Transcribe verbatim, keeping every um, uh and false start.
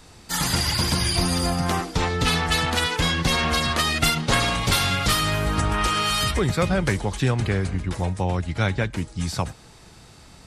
歡迎收聽美國之音嘅粵語廣播，而家係一月二十